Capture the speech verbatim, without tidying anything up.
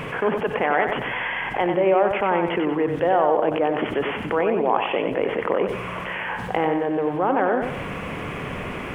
with the parent, and they are trying to rebel against this brainwashing, basically. And then the runner